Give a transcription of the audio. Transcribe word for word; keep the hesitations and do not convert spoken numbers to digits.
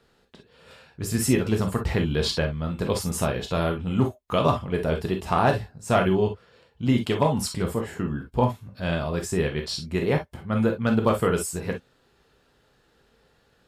Hvis vi sier at liksom fortellerstemmen til Åsne Seierstad er lukka da, og litt autoritær, så er det jo like vanskelig å få hull på eh, Aleksijevitsj grep, men det, men det bare føles helt